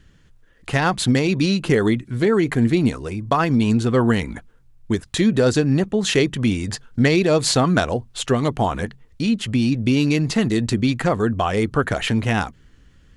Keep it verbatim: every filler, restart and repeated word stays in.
Caps may be carried very conveniently by means of a ring, with two dozen nipple-shaped beads made of some metal strung upon it, each bead being intended to be covered by a percussion cap.